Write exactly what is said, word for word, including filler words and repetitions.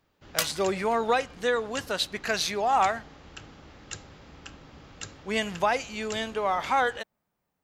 as though you're right there with us, because you are. We invite you into our heart.